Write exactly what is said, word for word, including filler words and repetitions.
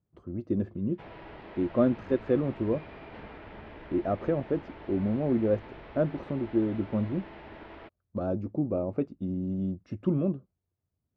entre huit et neuf minutes, et quand même très très long, tu vois. Et après, en fait, au moment où il lui reste un pour cent de, de points de vie, bah du coup, bah en fait, il tue tout le monde.